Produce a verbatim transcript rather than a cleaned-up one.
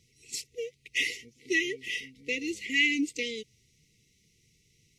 That is hands down